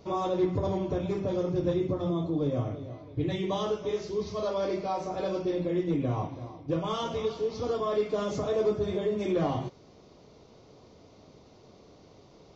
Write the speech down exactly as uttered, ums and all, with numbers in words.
വിപ്ലവം തല്ലി തകർത്ത് തരിപ്പണമാക്കുകയാണ്. പിന്നെ ഇബാദത്തിൽ സൂക്ഷ്മത പാലിക്കാൻ സഹലവത്തിന് കഴിഞ്ഞില്ല, ജമാഅത്തിൽ സൂക്ഷ്മത പാലിക്കാൻ സഹലവത്തിന് കഴിഞ്ഞില്ല.